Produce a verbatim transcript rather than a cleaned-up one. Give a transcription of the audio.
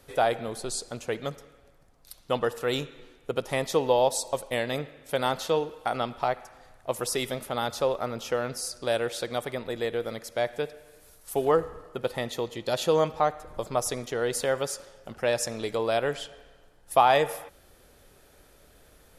diagnosis and treatment. Number three, the potential loss of earning, financial and impact of receiving financial and insurance letters significantly later than expected. Four, the potential judicial impact of missing jury service and pressing legal letters. Five,